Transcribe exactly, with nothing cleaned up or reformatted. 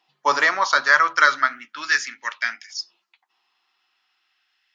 podremos hallar otras magnitudes importantes.